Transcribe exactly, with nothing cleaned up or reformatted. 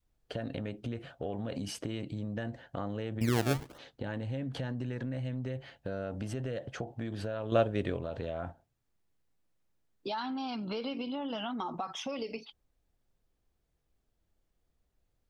emekli olma isteğinden anlayabiliyorum. Yani hem kendilerine hem de e, bize de çok büyük zararlar veriyorlar ya. Yani verebilirler ama bak şöyle bir